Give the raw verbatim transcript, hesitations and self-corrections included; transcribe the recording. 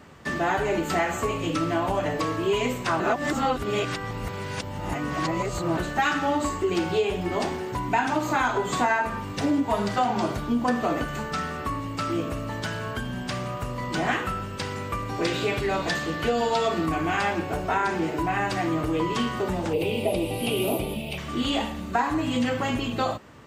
Va a realizarse en una hora de diez a once. Estamos leyendo. Vamos a usar un contómetro. Un contómetro. Bien. ¿Ya? Por ejemplo, acá estoy yo, mi mamá, mi papá, mi hermana, mi abuelito, mi abuelita, mi tío. Y vas leyendo el cuentito.